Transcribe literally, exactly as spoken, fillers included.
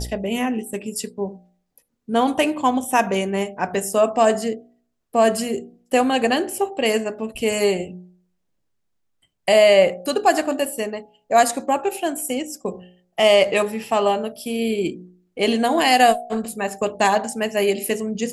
acho que é bem realista que, tipo, não tem como saber, né? A pessoa pode, pode ter uma grande surpresa, porque é, tudo pode acontecer, né? Eu acho que o próprio Francisco, é, eu vi falando que ele não era um dos mais cotados, mas aí ele fez um